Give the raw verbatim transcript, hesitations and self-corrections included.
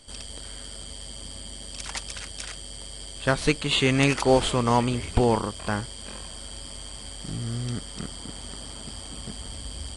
Ya sé que llené el coso, no me importa.